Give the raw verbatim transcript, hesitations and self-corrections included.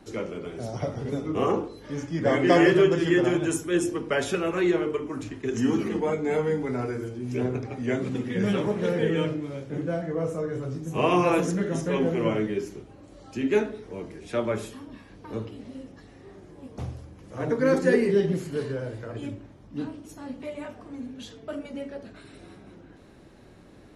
कर लेना इसकी ये जो ये जो जिसमें इसमें पैशन आ रहा है हमें बिल्कुल ठीक है। यूथ के बाद नया विंग बना रहे थे जी, यंग के बाद साल के साथ। हाँ हाँ इसको हम करवाएंगे इसको, ठीक है ओके शाबाश। ऑटोग्राफ चाहिए, ये गिफ्ट दे दिया है। साल पहले आपको मैंने पेपर में देखा था।